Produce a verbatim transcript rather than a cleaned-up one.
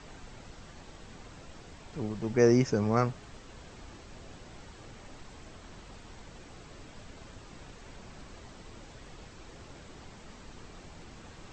¿Tú, tú qué dices, hermano?